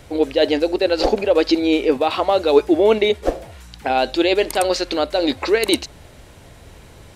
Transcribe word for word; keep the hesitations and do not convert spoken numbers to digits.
ngo byagenze gute nazo kubwira abakinnyi bahamagawe ubundi uh, turebe cyangwa se tunatanga credit